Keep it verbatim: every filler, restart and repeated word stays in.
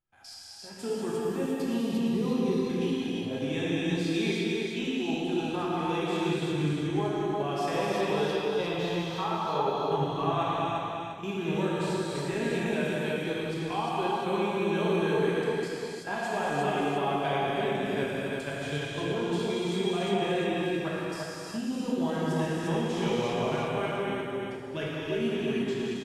That's over fifteen million people at the end of this year, equal to the populations of New York, Los Angeles, and Chicago combined. Even worse, identity theft victims often don't even know they're victims. That's why LifeLock identity theft protection alerts you to identity threats, even the ones that don't show up on equipment, like data breaches.